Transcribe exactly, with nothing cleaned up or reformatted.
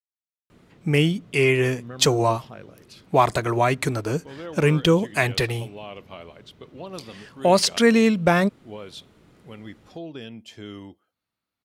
May ഏഴ് ചൊവ്വ. വാർത്തകൾ വായിക്കുന്നത് റിൻറ്റോ ആന്റണി. ഓസ്ട്രേലിയയിൽ ബാങ്ക്